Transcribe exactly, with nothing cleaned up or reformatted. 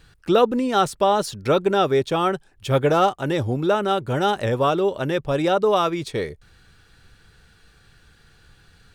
ક્લબની આસપાસ ડ્રગના વેચાણ, ઝઘડા અને હુમલાના ઘણા અહેવાલો અને ફરિયાદો આવી છે.